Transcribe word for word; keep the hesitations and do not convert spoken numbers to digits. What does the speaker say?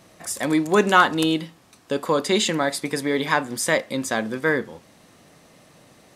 And we would not need the quotation marks because we already have them set inside of the variable.